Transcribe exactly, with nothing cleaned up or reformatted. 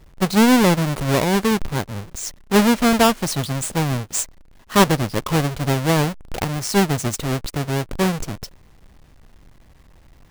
The jury led him through all the apartments, where he found officers and slaves, habited according to their rank and the services to which they were appointed.